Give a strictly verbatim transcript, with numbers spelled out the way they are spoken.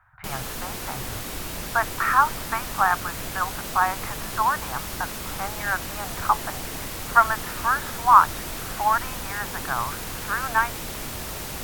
T N Space Engine. But how Spacelab was built by a consortium of ten European companies from its first launch forty years ago through nineteen